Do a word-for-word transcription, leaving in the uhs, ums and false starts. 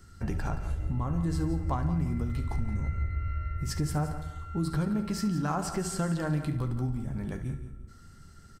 दिखा, मानो जैसे वो पानी नहीं बल्कि खून हो। इसके साथ उस घर में किसी लाश के सड़ जाने की बदबू भी आने लगी।